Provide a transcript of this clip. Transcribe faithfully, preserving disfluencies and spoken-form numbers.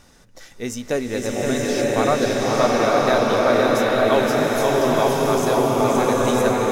Ezitările de moment și paradele notabile ale Mihai au ținut sautul la frase românizele